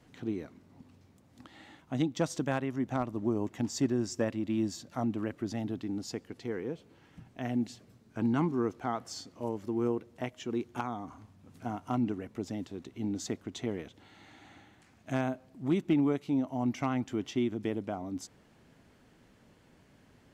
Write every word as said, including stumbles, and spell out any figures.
clear. I think just about every part of the world considers that it is underrepresented in the Secretariat, and a number of parts of the world actually are uh, underrepresented in the Secretariat. Uh, we've been working on trying to achieve a better balance.